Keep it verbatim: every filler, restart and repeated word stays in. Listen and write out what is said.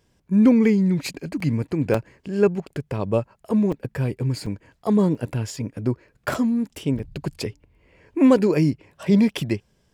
ꯅꯣꯡꯂꯩ-ꯅꯨꯡꯁꯤꯠ ꯑꯗꯨꯒꯤ ꯃꯇꯨꯡꯗ ꯂꯧꯕꯨꯛꯇ ꯇꯥꯕ ꯑꯃꯣꯠ-ꯑꯀꯥꯏ ꯑꯃꯁꯨꯡ ꯑꯃꯥꯡ-ꯑꯇꯥꯁꯤꯡ ꯑꯗꯨ ꯈꯝ ꯊꯦꯡꯅ ꯇꯨꯀꯠꯆꯩ꯫ ꯃꯗꯨ ꯑꯩ ꯍꯩꯅꯈꯤꯗꯦ꯫